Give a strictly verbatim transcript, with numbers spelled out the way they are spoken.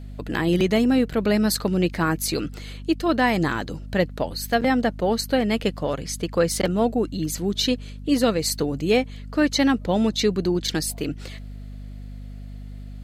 ili da imaju problema s komunikacijom i to daje nadu. Pretpostavljam da postoje neke koristi koje se mogu izvući iz ove studije koje će nam pomoći u budućnosti.